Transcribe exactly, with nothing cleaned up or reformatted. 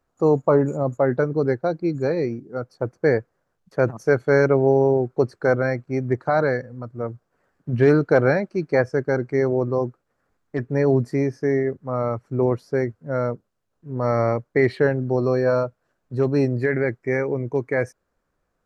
तो पल, पलटन को देखा कि गए छत पे। छत हाँ। से फिर वो कुछ कर रहे हैं कि दिखा रहे हैं, मतलब ड्रिल कर रहे हैं कि कैसे करके वो लोग इतने ऊंची से फ्लोर से पेशेंट बोलो या जो भी इंजर्ड व्यक्ति है उनको कैसे